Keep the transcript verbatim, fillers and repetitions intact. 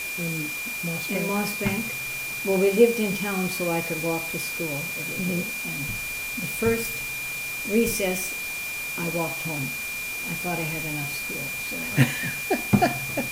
in Moss Bank. In Moss Bank. Well, we lived in town so I could walk to school every day. Mm-hmm. And the first recess, I walked home. I thought I had enough school. So